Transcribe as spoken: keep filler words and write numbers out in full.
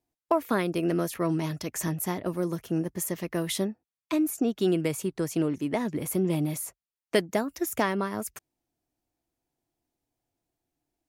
or finding the most romantic sunset overlooking the Pacific Ocean, and sneaking in besitos inolvidables in Venice. The Delta SkyMiles